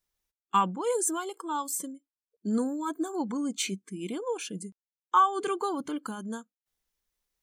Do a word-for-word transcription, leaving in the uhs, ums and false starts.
Обоих звали Клаусами, но у одного было четыре лошади, а у другого только одна.